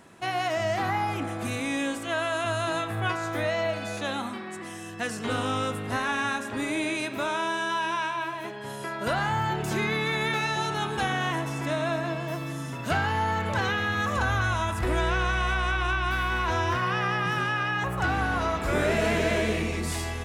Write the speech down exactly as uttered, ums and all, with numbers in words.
Years of frustrations as love passed me by, until the Master heard my heart's cry for grace.